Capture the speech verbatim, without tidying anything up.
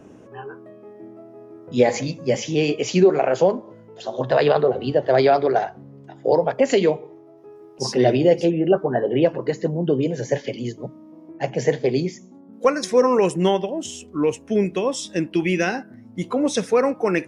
Y así, y así he, he sido la razón, pues a lo mejor te va llevando la vida, te va llevando la, la forma, qué sé yo. Porque sí, la vida hay que vivirla con alegría, porque este mundo vienes a ser feliz, ¿no? Hay que ser feliz. ¿Cuáles fueron los nodos, los puntos en tu vida y cómo se fueron conectando